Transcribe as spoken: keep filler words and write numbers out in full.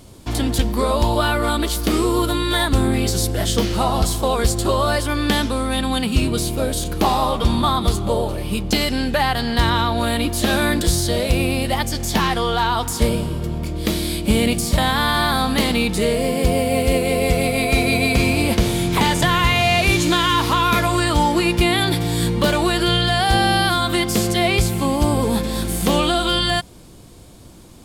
To grow, I rummage through the memories, a special pause for his toys, remembering when he was first called a mama's boy. He didn't bat an eye when he turned to say, that's a title I'll take anytime, any day. As I age, my heart will weaken, but with love it stays full, full of love.